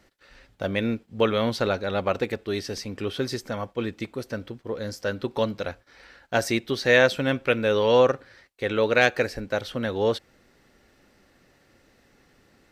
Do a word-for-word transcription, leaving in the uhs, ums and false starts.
También volvemos a la, a la parte que tú dices, incluso el sistema político está en tu, está en tu contra. Así tú seas un emprendedor que logra acrecentar su negocio,